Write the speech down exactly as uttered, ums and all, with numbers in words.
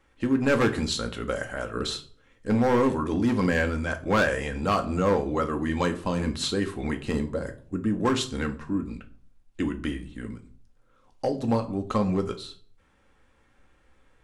He would never consent to that, Hatteras, and moreover, to leave a man in that way and not know whether we might find him safe when we came back would be worse than imprudent. It would be inhuman. Altamont will come with us.